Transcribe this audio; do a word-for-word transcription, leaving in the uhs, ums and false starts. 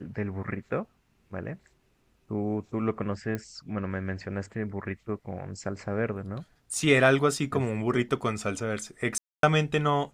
del burrito, ¿vale? Tú, tú lo conoces, bueno, me mencionaste burrito con salsa verde, ¿no? Sí, era algo así como un burrito con salsa verde. Exactamente no,